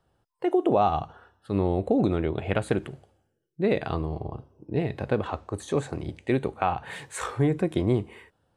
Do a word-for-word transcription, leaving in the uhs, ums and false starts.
ってことは、その工具の量が減らせると。で、あの、ね、例えば発掘調査に行ってるとか、そういう時に、